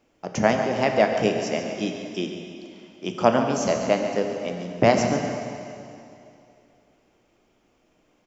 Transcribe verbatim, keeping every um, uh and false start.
are trying to have their cakes and eat it. Economists have ventured an investment